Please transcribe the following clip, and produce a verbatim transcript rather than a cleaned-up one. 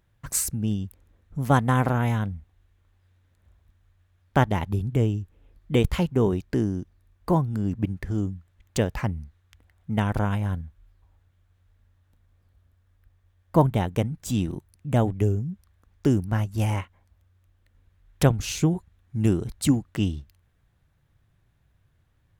Lakshmi và Narayan. Ta đã đến đây để thay đổi từ con người bình thường trở thành Narayan. Con đã gánh chịu đau đớn từ Maya trong suốt nửa chu kỳ.